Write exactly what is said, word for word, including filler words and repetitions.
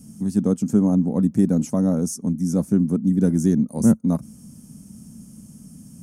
irgendwelche deutschen Filme an, wo Oli P. dann schwanger ist und dieser Film wird nie wieder gesehen. Aus, ja. nach